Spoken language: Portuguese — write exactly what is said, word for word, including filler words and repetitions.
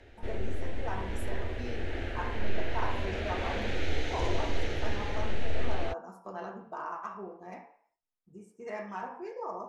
Delícia que lá me disseram que a comida caseira lá é muito boa, você faz uma panela, nas panelas de barro, né? Diz que é maravilhosa.